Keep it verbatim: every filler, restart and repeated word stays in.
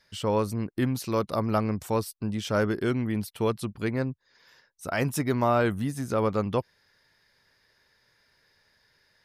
Chancen, im Slot am langen Pfosten die Scheibe irgendwie ins Tor zu bringen. Das einzige Mal, wie sie es aber dann doch